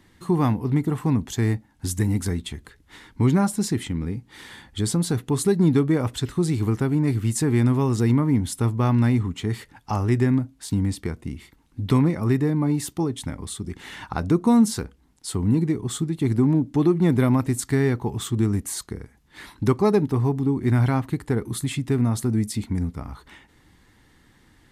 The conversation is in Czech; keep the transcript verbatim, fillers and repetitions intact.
Vám od mikrofonu přeje Zdeněk Zajíček. Možná jste si všimli, že jsem se v poslední době a v předchozích Vltavínech více věnoval zajímavým stavbám na jihu Čech a lidem s nimi spjatých. Domy a lidé mají společné osudy. A dokonce jsou někdy osudy těch domů podobně dramatické jako osudy lidské. Dokladem toho budou i nahrávky, které uslyšíte v následujících minutách.